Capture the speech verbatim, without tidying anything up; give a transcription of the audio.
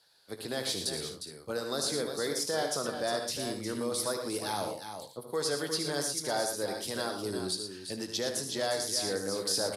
a connection to. But unless you have great stats on a bad team, you're most likely out. Of course, every team has its guys that it cannot lose, and the Jets and Jags this year are no exception.